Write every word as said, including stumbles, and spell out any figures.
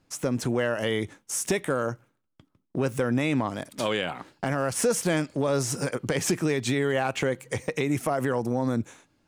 them to wear a sticker with their name on it. Oh, yeah. And her assistant was basically a geriatric eighty-five-year-old woman